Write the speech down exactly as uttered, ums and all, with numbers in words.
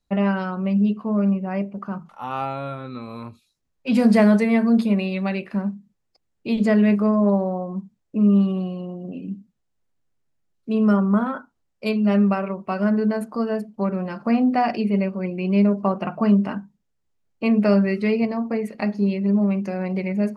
para México en esa época. Ah, no. Y yo ya no tenía con quién ir, marica. Y ya luego mi, mi mamá eh, la embarró pagando unas cosas por una cuenta y se le fue el dinero para otra cuenta. Entonces yo dije, no, pues aquí es el momento de vender esas